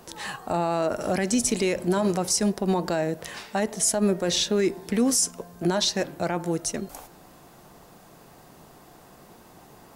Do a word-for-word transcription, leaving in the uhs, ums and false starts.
Родители нам во всем помогают, а это самый большой плюс в нашей работе.